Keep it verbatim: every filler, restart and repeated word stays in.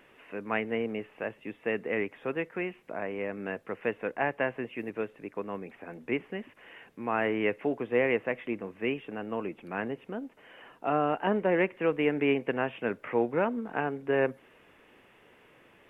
My name is, as you said, Erik Söderqvist. I am a professor at Athens University of Economics and Business. My uh, focus area is actually innovation and knowledge management. Uh, and director of the M B A International program. And uh,